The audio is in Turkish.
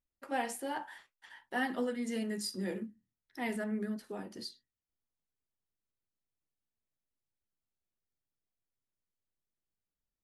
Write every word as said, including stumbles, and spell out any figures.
varsa ben olabileceğini düşünüyorum. Her zaman bir umut vardır.